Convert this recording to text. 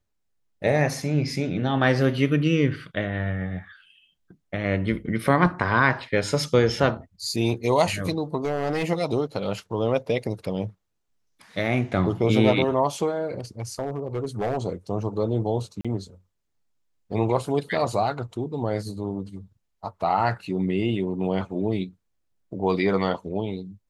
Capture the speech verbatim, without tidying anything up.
É, sim, sim. Não, mas eu digo de, é, é, de, de forma tática, essas coisas, sabe? Sim, eu acho que Eu- no problema não é nem jogador, cara. Eu acho que o problema é técnico também. É, então. Porque o E jogador nosso é, é- são jogadores bons, velho. Estão jogando em bons times, velho. Eu não gosto muito da zaga, tudo, mas do, do ataque, o meio não é ruim, o goleiro não é ruim.